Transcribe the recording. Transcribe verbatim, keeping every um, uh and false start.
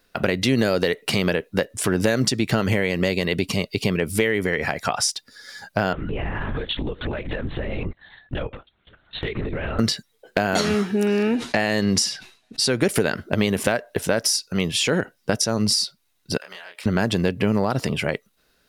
but I do know that it came at a, that for them to become Harry and Meghan, it became it came at a very, very high cost. Um, yeah, which looked like them saying, "Nope, stake in the ground." Um, mm-hmm. And so good for them. I mean, if that if that's, I mean, sure, that sounds. I mean, I can imagine they're doing a lot of things right.